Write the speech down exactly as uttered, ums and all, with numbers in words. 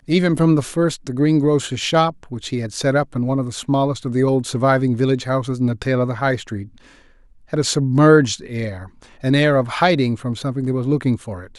Even from the first, the greengrocer's shop, which he had set up in one of the smallest of the old surviving village houses in the tail of the high street, had a submerged air, an air of hiding from something that was looking for it.